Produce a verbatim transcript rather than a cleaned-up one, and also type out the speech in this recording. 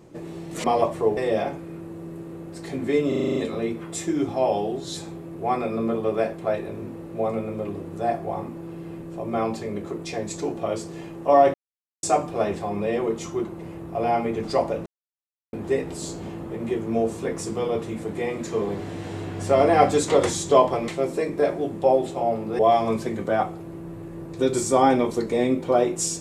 Mullet for there. It's conveniently two holes, one in the middle of that plate and one in the middle of that one for mounting the quick change tool post. Or I could put a subplate on there which would allow me to drop it in depths and give more flexibility for gang tooling. So now I've just got to stop, and I think that will bolt on there a while and think about the design of the gang plates.